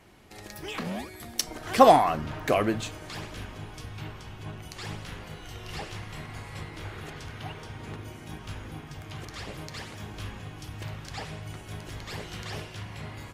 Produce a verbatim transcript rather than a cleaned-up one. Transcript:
Come on, garbage.